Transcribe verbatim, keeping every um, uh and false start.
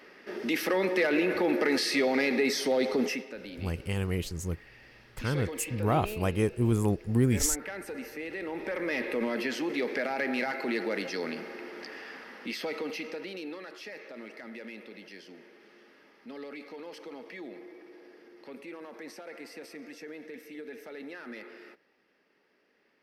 di fronte all'incomprensione dei suoi concittadini. Like animations look kind of rough, like it, it was really. Per mancanza di fede non permettono a Gesù di operare miracoli e guarigioni. I suoi concittadini non accettano il cambiamento di Gesù, non lo riconoscono più, continuano a pensare che sia semplicemente il figlio del falegname.